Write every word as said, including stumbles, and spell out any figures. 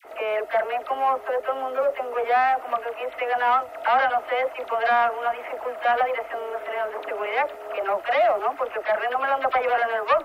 Que el Carmen, como todo el mundo, lo tengo ya como que quince ganado. Ahora no sé si podrá alguna dificultad la Dirección Nacional de Seguridad, que no creo, ¿no? Porque el carnet no me lo anda para llevar en el bolso.